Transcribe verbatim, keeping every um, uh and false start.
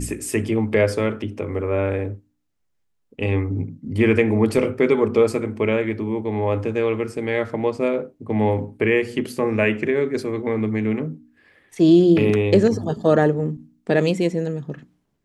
sé, sé que es un pedazo de artista, en verdad. eh. Em, yo le tengo mucho respeto por toda esa temporada que tuvo como antes de volverse mega famosa, como pre-Hipstone Light, creo que eso fue como en dos mil uno. Sí, ese es su Eh, mejor álbum. Para mí sigue siendo el mejor.